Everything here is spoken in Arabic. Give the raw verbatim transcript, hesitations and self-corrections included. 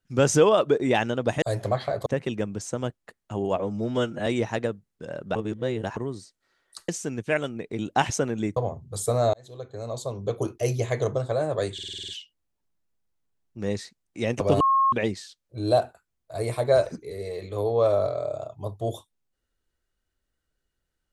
بس هو ب... يعني انا بحب انت معاك حق طبعا. تاكل جنب السمك. هو عموما اي حاجه ب- ب- بيبقى يريح رز. بحس ان فعلا الاحسن اللي طبعا بس انا عايز اقول لك ان انا اصلا باكل اي حاجه ربنا خلقها بعيش. ماشي. يعني انت طب بتاكل بعيش؟ لا، اي حاجه إيه، اللي هو مطبوخ.